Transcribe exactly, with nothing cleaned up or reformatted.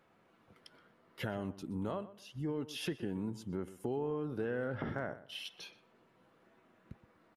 Count not your chickens before they're hatched.